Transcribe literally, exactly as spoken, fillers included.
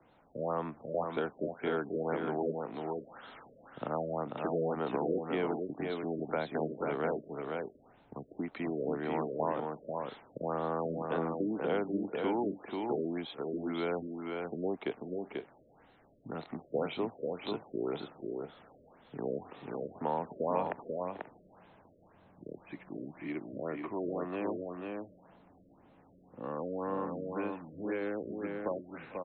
Um, there's this here going out in the woods, in the woods. Uh, um, I want to look here, look here, in the back end to the right, to the right. Or creepy, whatever you want to call it. Um, and these are these tools, tools to, uh, to make it, to make it. Nothing special, special, just do this, do this. You know, you know, small, small, small. sixteen feet of micro one there, one there. Uh, one, this, where, where,